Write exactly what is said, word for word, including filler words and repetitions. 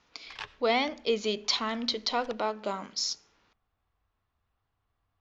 When is it time to talk about guns?